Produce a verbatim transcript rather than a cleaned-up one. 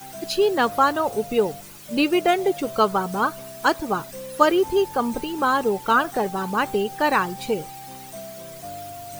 પછી નફાનો ઉપયોગ ડિવિડન્ડ ચૂકવવામાં અથવા ફરીથી કંપનીમાં રોકાણ કરવા માટે કરાય છે.